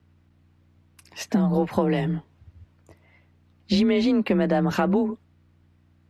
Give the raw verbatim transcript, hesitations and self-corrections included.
C'est un gros problème. J'imagine que madame Rabault